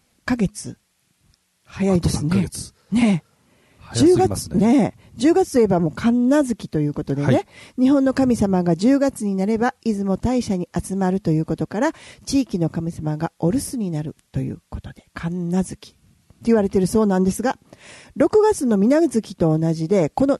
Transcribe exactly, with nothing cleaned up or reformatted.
かげつ。早いですね。さんかげつ。ね。じゅうがつね。じゅうがつといえばもう神無月ということでね、はい、日本の神様がじゅうがつになれば出雲大社に集まるということから、地域の神様がお留守になるということで、神無月と言われているそうなんですが、ろくがつの水無月と同じで、この